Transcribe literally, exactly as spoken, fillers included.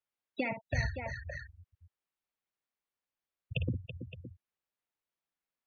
quatre, quatre, quatre.